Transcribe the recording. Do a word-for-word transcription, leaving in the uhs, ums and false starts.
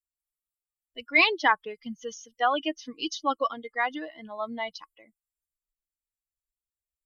The Grand Chapter consists of delegates from each local undergraduate and alumni chapter.